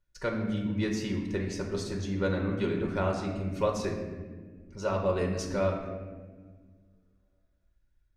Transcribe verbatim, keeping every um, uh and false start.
Dneska u věcí, u kterých se prostě dříve nenudili, dochází k inflaci. Zábavy dneska